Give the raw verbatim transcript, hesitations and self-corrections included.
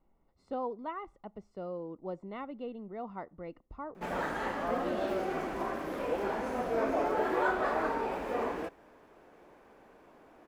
So last episode was Navigating Real Heartbreak Part one.